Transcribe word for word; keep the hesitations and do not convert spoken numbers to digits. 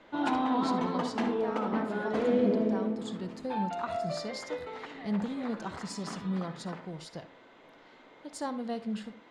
is de belastingbetaler naar verwachting in totaal tussen de tweehonderdachtenzestig en driehonderdachtenzestig miljard zal kosten. Het samenwerkingsverdrag